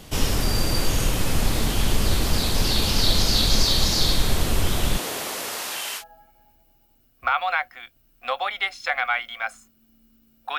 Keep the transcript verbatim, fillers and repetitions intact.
まもなく上り列車が参ります。ご